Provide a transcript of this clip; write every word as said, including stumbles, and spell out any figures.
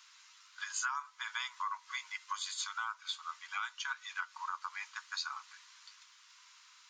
Le zampe vengono quindi posizionate su una bilancia ed accuratamente pesate.